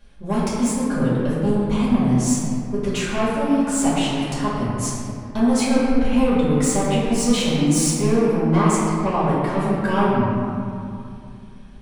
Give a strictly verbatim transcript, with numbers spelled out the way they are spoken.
What is the good of being penniless, with the trifling exception of tuppence, unless you are prepared to accept your position in the spirit of a massive ball at Covent Garden?